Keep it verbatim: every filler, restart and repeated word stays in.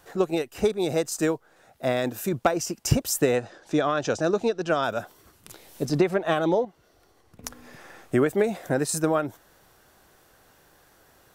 looking at keeping your head still and a few basic tips there for your iron shots. Now looking at the driver, it's a different animal. You with me? Now this is the one